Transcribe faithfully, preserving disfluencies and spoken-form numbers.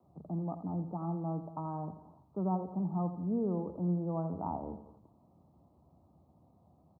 and what my downloads are, so that it can help you in your life.